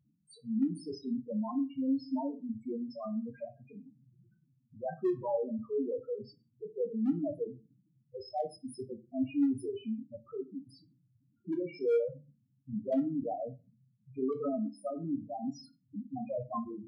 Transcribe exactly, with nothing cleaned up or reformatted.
some new systems for monitoring small influence on the trafficking. Zachary Ball and co-workers prepared a new method for site-specific functionalization of proteins. Peter Schreier and Daniel Rao deliver an exciting advance in anti-fungal